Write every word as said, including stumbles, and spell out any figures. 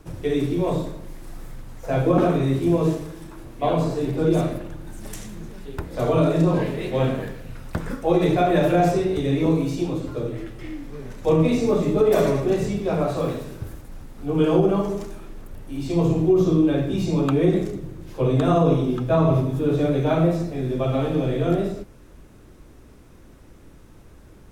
¿Qué le dijimos? ¿Se acuerdan que dijimos vamos a hacer historia? ¿Se acuerdan de eso? Bueno, hoy les cambio la frase y les digo que hicimos historia. ¿Por qué hicimos historia? Por tres simples razones. Número uno, hicimos un curso de un altísimo nivel, coordinado y dictado por el Instituto Nacional de Carnes en el departamento de Canelones.